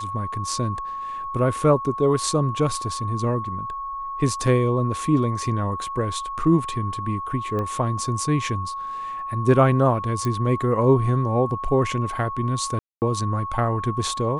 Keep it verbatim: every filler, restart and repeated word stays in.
of my consent, but I felt that there was some justice in his argument. His tale and the feelings he now expressed proved him to be a creature of fine sensations, and did I not, as his maker, owe him all the portion of happiness that was in my power to bestow?